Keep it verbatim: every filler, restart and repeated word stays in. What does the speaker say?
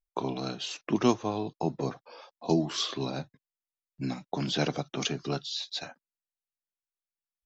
Škole studoval obor housle na konzervatoři v Lecce.